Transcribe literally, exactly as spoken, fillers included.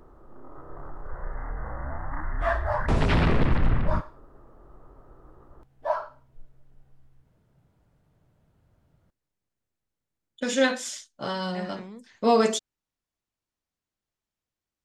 就是呃，嗯哼，我有个